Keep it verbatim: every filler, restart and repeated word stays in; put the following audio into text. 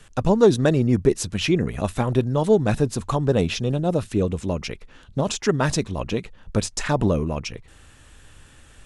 Upon those many new bits of machinery are founded novel methods of combination in another field of logic, not dramatic logic, but tableau logic.